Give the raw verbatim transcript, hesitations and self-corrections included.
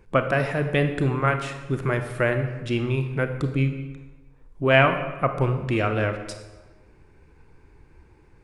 but I had been too much with my friend Jimmy not to be well upon the alert.